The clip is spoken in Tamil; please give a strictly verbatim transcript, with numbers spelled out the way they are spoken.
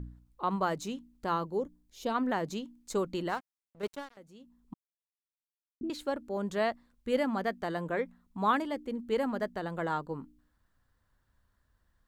அம்பாஜி, தாகூர், ஷாம்லாஜி, சோட்டிலா, பெச்சாராஜி, மண்டேஸ்வர் போன்ற பிற மதத் தலங்கள் மாநிலத்தின் பிற மதத் தலங்களாகும்.